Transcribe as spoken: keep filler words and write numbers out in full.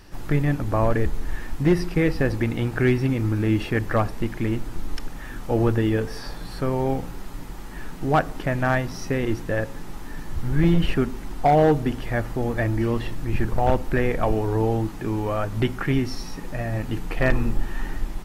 opinion about it. This case has been increasing in Malaysia drastically over the years. So what can I say is that we should all be careful, and we, all sh we should all play our role to uh, decrease, and if can